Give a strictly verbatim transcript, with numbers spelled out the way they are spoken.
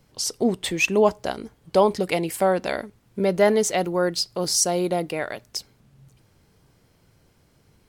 oturslåten Don't Look Any Further med Dennis Edwards och Saida Garrett.